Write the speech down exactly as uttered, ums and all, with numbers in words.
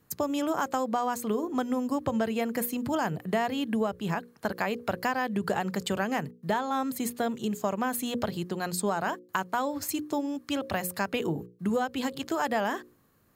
Pemilu atau Bawaslu menunggu pemberian kesimpulan dari dua pihak terkait perkara dugaan kecurangan dalam sistem informasi perhitungan suara atau situng Pilpres K P U. Dua pihak itu adalah